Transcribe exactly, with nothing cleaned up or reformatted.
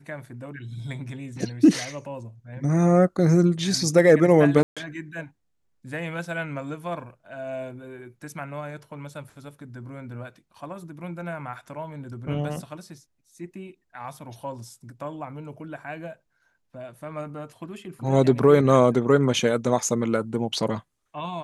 كان في الدوري الانجليزي، يعني مش لعيبه طازه، فاهم؟ ما كان يعني جيسوس ده الدنيا كانت جايبينه من سهله بدري. جدا. زي مثلا ما الليفر آه تسمع ان هو يدخل مثلا في صفقه دي بروين دلوقتي. خلاص دي بروين ده، انا مع احترامي ان دي بروين، مم. بس خلاص السيتي عصره خالص، طلع منه كل حاجه. ف- فما بتاخدوش هو الفلوس دي يعني، بروين، كده اه دي كده. بروين مش هيقدم احسن من اللي قدمه بصراحة. اه